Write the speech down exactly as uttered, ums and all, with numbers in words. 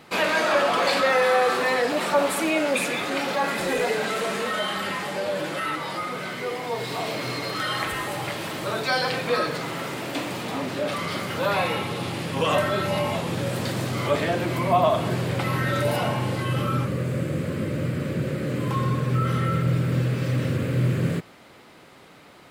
خمسين وستين رجع لك البيت. وحياة القرآن.